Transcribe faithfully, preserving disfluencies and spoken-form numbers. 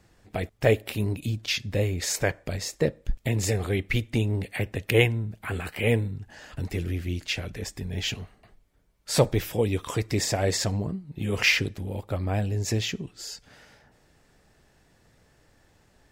by taking each day step by step and then repeating it again and again until we reach our destination. So before you criticize someone, you should walk a mile in their shoes.